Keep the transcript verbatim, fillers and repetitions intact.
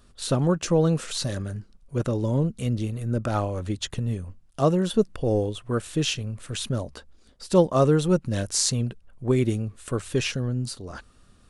Some were trolling for salmon, with a lone Indian in the bow of each canoe. Others with poles were fishing for smelt. Still others with nets seemed waiting for fishermen's luck.